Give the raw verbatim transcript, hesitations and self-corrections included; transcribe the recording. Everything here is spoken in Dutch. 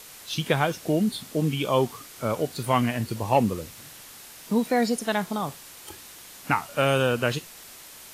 ziekenhuis komt om die ook uh, op te vangen en te behandelen. Hoe ver zitten we daarvan af? Nou, uh, daar zit